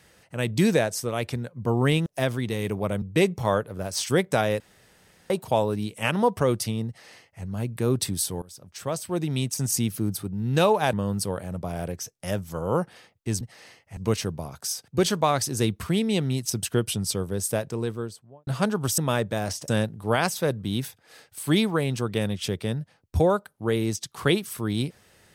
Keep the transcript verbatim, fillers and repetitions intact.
And I do that so that I can bring every day to what I'm big part of that strict diet, high quality animal protein, and my go-to source of trustworthy meats and seafoods with no hormones or antibiotics ever is ButcherBox. ButcherBox is a premium meat subscription service that delivers one hundred percent my best grass-fed beef, free-range organic chicken, pork raised crate-free,